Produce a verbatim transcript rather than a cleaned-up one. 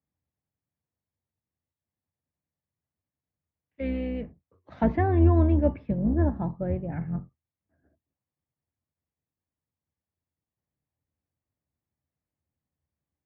诶，好像用那个瓶子的好喝一点儿哈。